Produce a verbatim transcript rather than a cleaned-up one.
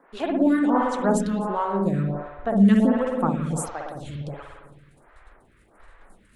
He had worn all his rust off long ago, but nothing would fight his spiky head down.